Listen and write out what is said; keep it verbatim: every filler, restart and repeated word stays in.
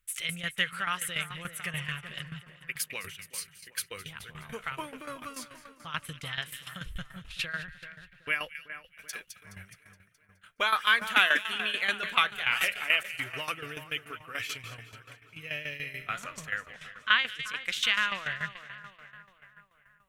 And yet they're crossing. What's going to happen? Explosions. Explosions. Yeah, well, probably boom, boom, boom. Lots of death. Sure. Well, well, that's it. Well, I'm tired. Amy and the podcast. I, I have to do logarithmic regression homework. Yay. That sounds terrible. I have to take a shower.